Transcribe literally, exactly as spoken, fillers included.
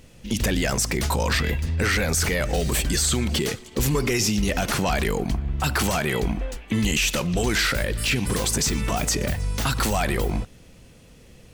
итальянской кожи, женская обувь и сумки в магазине «Аквариум». «Аквариум» – нечто большее, чем просто симпатия. «Аквариум»